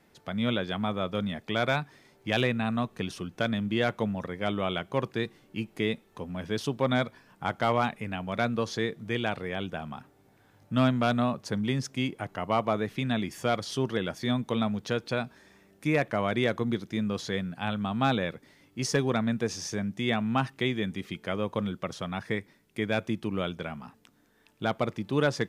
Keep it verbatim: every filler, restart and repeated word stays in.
española llamada Doña Clara y al enano que el sultán envía como regalo a la corte y que, como es de suponer, acaba enamorándose de la real dama. No en vano, Zemlinsky acababa de finalizar su relación con la muchacha que acabaría convirtiéndose en Alma Mahler y seguramente se sentía más que identificado con el personaje que da título al drama. La partitura se